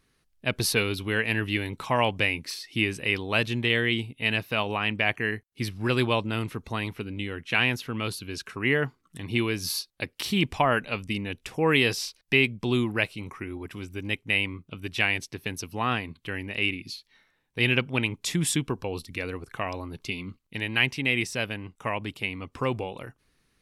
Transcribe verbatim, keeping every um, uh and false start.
episodes, we're interviewing Carl Banks. He is a legendary N F L linebacker. He's really well known for playing for the New York Giants for most of his career, and he was a key part of the notorious Big Blue Wrecking Crew, which was the nickname of the Giants' defensive line during the eighties. They ended up winning two Super Bowls together with Carl on the team, and in nineteen eighty-seven, Carl became a Pro Bowler.